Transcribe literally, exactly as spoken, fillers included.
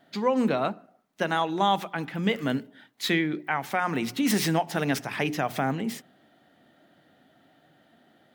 stronger than our love and commitment to our families. Jesus is not telling us to hate our families.